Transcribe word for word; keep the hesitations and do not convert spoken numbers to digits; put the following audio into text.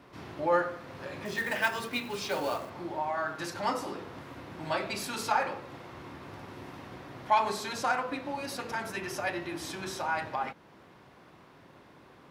Or, because you're going to have those people show up who are disconsolate, who might be suicidal. The problem with suicidal people is sometimes they decide to do suicide by